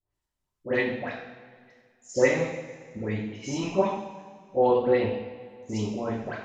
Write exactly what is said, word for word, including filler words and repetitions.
treinta, cero, veinticinco o treinta, cincuenta,